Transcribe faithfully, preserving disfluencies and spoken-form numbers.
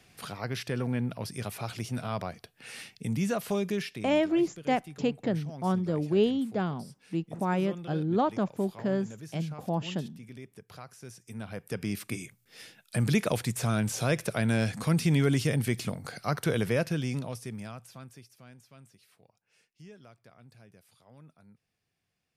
Fragestellungen aus ihrer fachlichen Arbeit. In dieser Folge stehen Every step taken on the way down required a lot of focus and caution. Die gelebte Praxis innerhalb der B F G. Ein Blick auf die Zahlen zeigt eine kontinuierliche Entwicklung. Aktuelle Werte liegen aus dem Jahr zweitausendzweiundzwanzig vor. Hier lag der Anteil der Frauen an